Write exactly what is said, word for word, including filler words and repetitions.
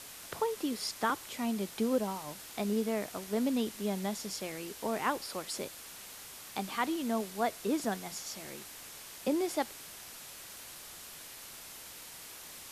Point do you stop trying to do it all and either eliminate the unnecessary or outsource it? And how do you know what is unnecessary? In this episode,